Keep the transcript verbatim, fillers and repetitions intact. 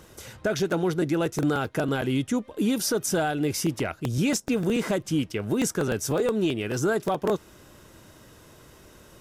Также это можно делать на канале YouTube и в социальных сетях. Если вы хотите высказать свое мнение или задать вопрос